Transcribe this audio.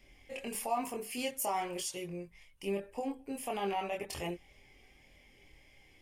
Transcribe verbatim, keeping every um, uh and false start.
in Form von vier Zahlen geschrieben, die mit Punkten voneinander getrennt sind.